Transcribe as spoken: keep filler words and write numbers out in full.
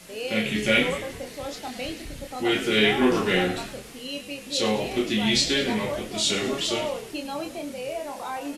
Thank you, thank with a rubber band. So I'll put the yeast in and I'll put the soda. So.